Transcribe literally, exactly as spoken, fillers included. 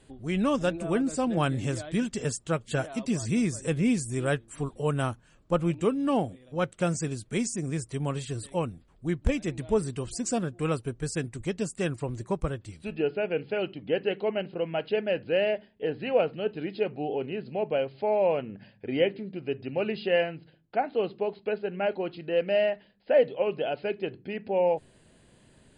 We know that when someone has built a structure, it is his and he is the rightful owner, but we don't know what council is basing these demolitions on. We paid a deposit of six hundred dollars per person to get a stand from the cooperative. Studio seven failed to get a comment from Machemedze as he was not reachable on his mobile phone. Reacting to the demolitions, council spokesperson Michael Chideme said all the affected people